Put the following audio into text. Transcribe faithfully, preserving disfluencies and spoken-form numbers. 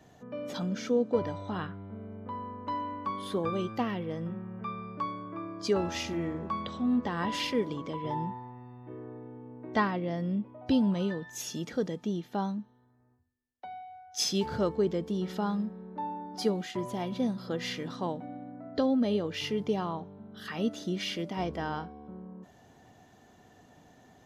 曾说过的话。所谓大人，就是通达事理的人。大人并没有奇特的地方，其可贵的地方，就是在任何时候都没有失掉孩提时代的